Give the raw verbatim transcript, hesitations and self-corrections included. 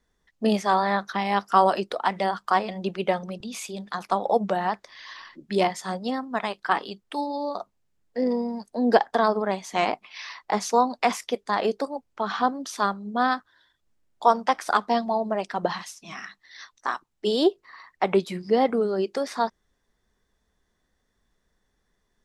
Misalnya kayak kalau itu adalah klien di bidang medisin atau obat, biasanya mereka itu mm, nggak terlalu rese, as long as kita itu paham sama konteks apa yang mau mereka bahasnya. Tapi ada juga dulu itu salah